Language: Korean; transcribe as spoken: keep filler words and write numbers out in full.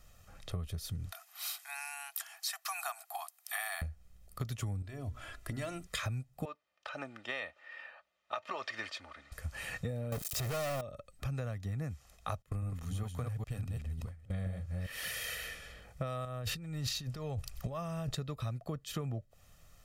적어주셨습니다. 음, 슬픈 감꽃. 네. 그것도 좋은데요. 그냥 감꽃 하는 게 앞으로 어떻게 될지 모르니까. 예, 제가 판단하기에는 앞으로는 무조건 해피엔딩일 거예요. 네. 네. 아, 신은희 씨도 와 저도 감꽃으로 목